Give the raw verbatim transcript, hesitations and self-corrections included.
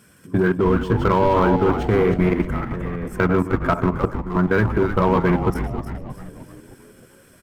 più del dolce, però il dolce merita, e sarebbe un peccato non poterlo mangiare più, però va bene così.